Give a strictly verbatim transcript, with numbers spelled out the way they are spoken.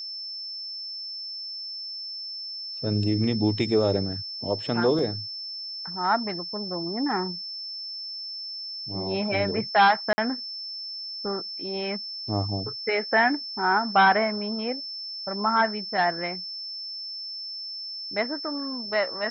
संजीवनी बूटी के बारे में ऑप्शन हाँ। दोगे? हाँ बिल्कुल दूंगी ना। हाँ, ये है ऑप्शन दो। विशासन, सु, ये हाँ हाँ। सुशेषण, हाँ बारह मिहिर और महाविचार्य। वैसे तुम वै,